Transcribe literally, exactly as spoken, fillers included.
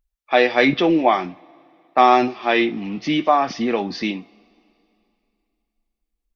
係喺中環，但係唔知巴士路線